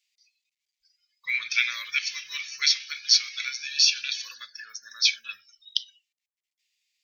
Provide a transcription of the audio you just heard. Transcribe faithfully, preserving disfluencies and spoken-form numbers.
Como entrenador de fútbol fue supervisor de las divisiones formativas de Nacional.